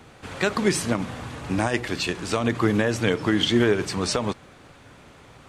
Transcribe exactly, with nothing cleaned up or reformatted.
Kako biste nam najkraće, za one koji ne znaju, koji žive recimo samo